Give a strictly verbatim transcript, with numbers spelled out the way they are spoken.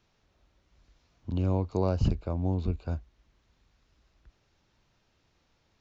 неоклассика музыка